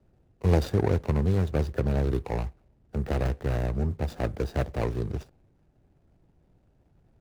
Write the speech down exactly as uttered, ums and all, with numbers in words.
La seva economia és bàsicament agrícola, encara que amb un passat de cert auge industrial.